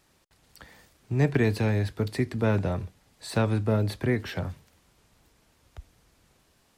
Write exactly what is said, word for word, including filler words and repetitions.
Nepriecājies par citu bēdām, savas bēdas priekšā.